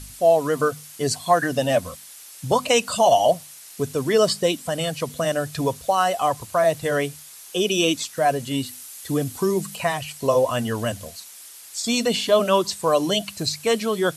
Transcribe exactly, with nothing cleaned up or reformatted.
Fall River is harder than ever. Book a call with the Real Estate Financial Planner to apply our proprietary eighty-eight strategies to improve cash flow on your rentals. See the show notes for a link to schedule your